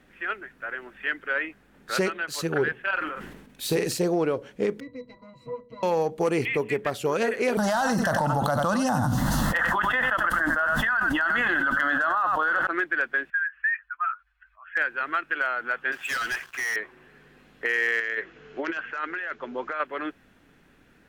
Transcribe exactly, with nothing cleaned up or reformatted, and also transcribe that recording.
Estaremos siempre ahí, tratando Se, de fortalecerlos. Se, seguro. Eh, Pepe, te consulto por esto sí, que pasó. ¿Es, ¿Es real esta convocatoria? Escuché esa presentación y a mí lo que me llamaba poderosamente la atención es esto, va. O sea, llamarte la, la atención es que eh, una asamblea convocada por un